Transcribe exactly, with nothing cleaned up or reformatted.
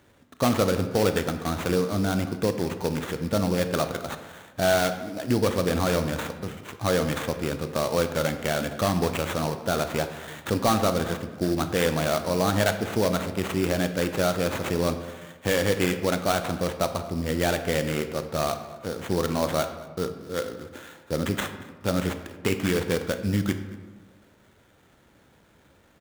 kansainvälisen politiikan kanssa, eli on nämä niin kuin totuuskomissiot, mitä on ollut Etelä-Afrikassa, Jugoslavian hajoamissotien tota, oikeudenkäynnit, Kambodžassa on ollut tällaisia. Se on kansainvälisesti kuuma teema ja ollaan herätty Suomessakin siihen, että itse asiassa silloin he, heti vuoden kahdeksantoista tapahtumien jälkeen niin, tota, suurin osa tämmöisistä tekijöistä, jotka nyky